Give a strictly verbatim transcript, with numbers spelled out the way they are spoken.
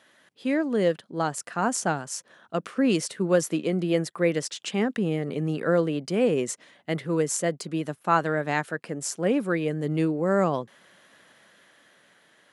Here lived Las Casas, a priest who was the Indians' greatest champion in the early days and who is said to be the father of African slavery in the New World.